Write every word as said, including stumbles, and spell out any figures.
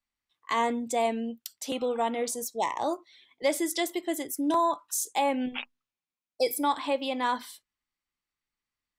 and um, table runners as well. This is just because it's not um, it's not heavy enough